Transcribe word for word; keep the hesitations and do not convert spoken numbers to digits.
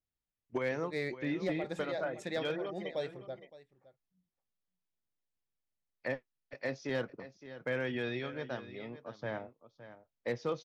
Bueno, Porque, sí, y sí, aparte pero o sería, sea, sería un yo mejor digo mundo que para disfrutar. es, es cierto, pero yo digo que también, o sea, eso